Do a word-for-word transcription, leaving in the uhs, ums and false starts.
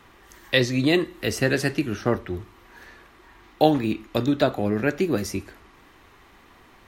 Ez ginen ezerezetik sortu, ongi ondutako lurretik baizik.